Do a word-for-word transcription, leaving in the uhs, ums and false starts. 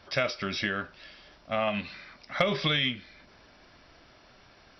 testers here. Um, hopefully